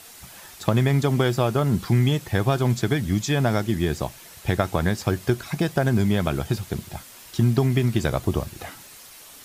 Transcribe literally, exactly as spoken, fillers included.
전임 행정부에서 하던 북미 대화 정책을 유지해 나가기 위해서 백악관을 설득하겠다는 의미의 말로 해석됩니다. 김동빈 기자가 보도합니다.